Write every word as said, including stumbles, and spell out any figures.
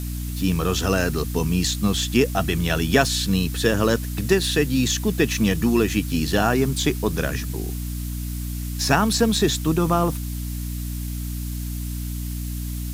Tím rozhlédl po místnosti, aby měl jasný přehled, kde sedí skutečně důležití zájemci o dražbu. Sám jsem si studoval v